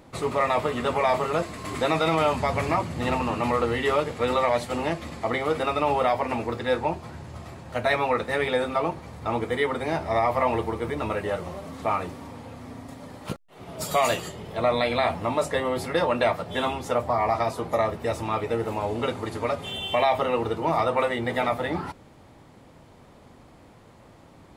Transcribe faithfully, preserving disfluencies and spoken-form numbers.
சூப்பரான ஆஃபர். இதை போல் ஆஃபர்களை தினம் தினம் பார்க்கணுன்னா நீங்கள் என்ன பண்ணணும், நம்மளோட வீடியோவை ரெகுலராக வாட்ச் பண்ணுங்கள். அப்படிங்கும்போது தினம் தினம் ஒரு ஆஃபர் நம்ம கொடுத்துட்டே இருப்போம். கட்டாயமாக உங்களோட தேவைகள் எது இருந்தாலும் நமக்கு தெரியப்படுத்துங்க. அது ஆஃபராக உங்களுக்கு கொடுக்குறதுக்கு நம்ம ரெடியாக இருக்கும். காலை காலை எல்லாம் இல்லைங்களா? நம்ம ஸ்கை மொபைல்ஸுடைய ஒன் டே ஆஃபர் தினமும் சிறப்பாக அழகாக சூப்பராக வித்தியாசமாக விதவிதமாக உங்களுக்கு பிடிச்ச போல பல ஆஃபர்களை கொடுத்துருவோம். அதை போலவே இன்றைக்கான ஆஃபரையும்